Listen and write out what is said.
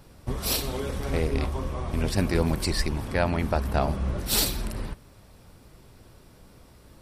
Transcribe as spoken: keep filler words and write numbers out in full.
Eh, y lo he sentido muchísimo, queda muy impactado.